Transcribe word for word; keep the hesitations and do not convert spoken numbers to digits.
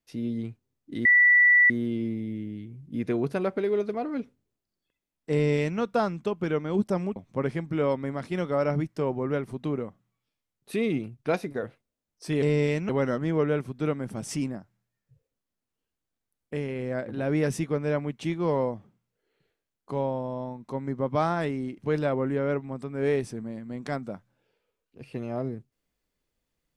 Sí. ¿Y, y, y te gustan las películas de Marvel? Eh, no tanto, pero me gusta mucho. Por ejemplo, me imagino que habrás visto Volver al Futuro. Sí, clásica. Sí, eh, no- bueno, a mí Volver al Futuro me fascina. Eh, a- la vi así cuando era muy chico con, con mi papá y después la volví a ver un montón de veces. Me, me encanta. Es genial.